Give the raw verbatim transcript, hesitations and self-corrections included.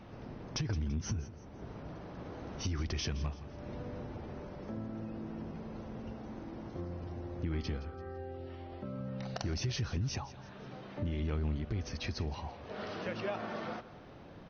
这个名字意味着什么？意味着有些事很小，你也要用一辈子去做好。小徐，